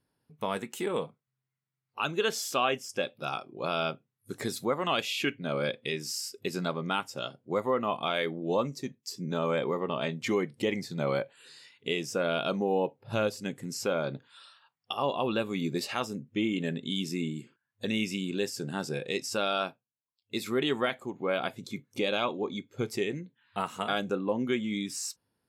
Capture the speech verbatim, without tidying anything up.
by The Cure. I'm going to sidestep that uh, because whether or not I should know it is is another matter. Whether or not I wanted to know it, whether or not I enjoyed getting to know it, is uh, a more pertinent concern. I'll, I'll level you. This hasn't been an easy an easy listen, has it? It's uh, it's really a record where I think you get out what you put in, uh-huh. and the longer you